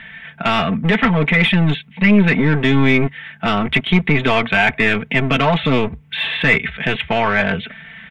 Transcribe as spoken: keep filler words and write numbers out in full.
Uh, different locations, things that you're doing um, to keep these dogs active, and but also safe as far as